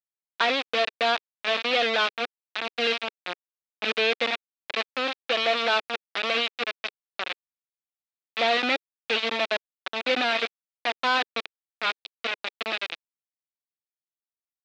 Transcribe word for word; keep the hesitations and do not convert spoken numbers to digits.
അൽ-ജർദ റളിയല്ലാഹു അൻഹുവിൽ നിന്ന് നിവേദനം റസൂൽ സ്വല്ലല്ലാഹു അലൈഹി വസല്ലം ലഅനത്ത് ചെയ്യുന്നവർ അന്ത്യനാളിൽ ശഫാഅത്തിന് സാക്ഷികൾ നൽകുന്നവരാണ്.